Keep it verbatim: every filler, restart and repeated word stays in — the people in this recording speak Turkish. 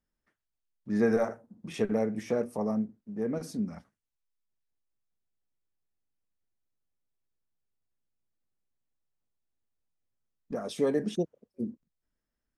Bize de bir şeyler düşer falan demesinler. Ya şöyle bir şey